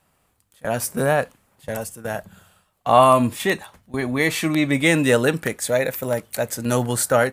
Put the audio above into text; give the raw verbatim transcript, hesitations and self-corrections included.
Shout outs to that. Shout outs to that. Um, shit. Where where should we begin? The Olympics, right? I feel like that's a noble start.